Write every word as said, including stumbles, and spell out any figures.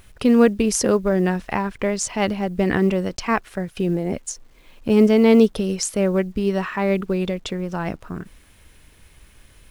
Kenwood be sober enough after his head had been under the tap for a few minutes, and in any case there would be the hired waiter to rely upon.